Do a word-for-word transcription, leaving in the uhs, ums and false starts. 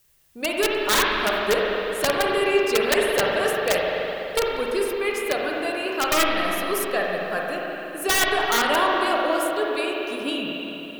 مےٚ دیُت اکھ ہفتہٕ سمندری جہٲزی سفرس پٮ۪ٹھ تہٕ بُتھِس پٮ۪ٹھ سمندری ہوا محسوس کرنہٕ کھۄتہٕ زیادٕ آرام دہ اوس نہٕ بیٚیہ کِہیٖنۍ۔